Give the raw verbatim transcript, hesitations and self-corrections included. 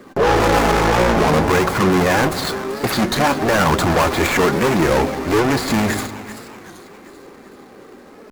Want a break from the ads? If you tap now to watch a short video, you'll receive